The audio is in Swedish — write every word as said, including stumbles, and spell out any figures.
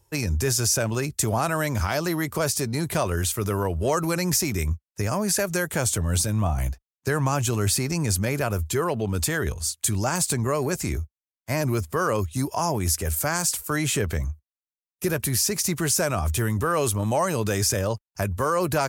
and disassembly to honoring highly requested new colors for their award-winning seating, they always have their customers in mind. Their modular seating is made out of durable materials to last and grow with you. And with Burrow, you always get fast, free shipping. Get up to sixty percent off during Burrow's Memorial Day sale at burrow dot